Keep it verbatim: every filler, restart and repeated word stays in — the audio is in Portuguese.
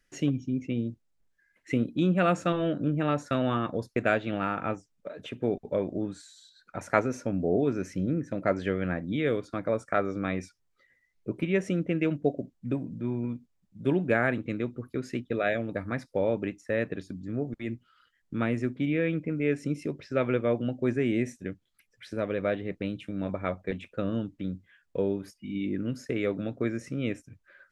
Sim, sim, sim. Sim, e em relação, em relação à hospedagem lá, as, tipo, os, as casas são boas, assim? São casas de alvenaria ou são aquelas casas mais... Eu queria, assim, entender um pouco do, do, do lugar, entendeu? Porque eu sei que lá é um lugar mais pobre, etc, subdesenvolvido. Mas eu queria entender, assim, se eu precisava levar alguma coisa extra. Se eu precisava levar, de repente, uma barraca de camping, ou se, não sei, alguma coisa assim extra.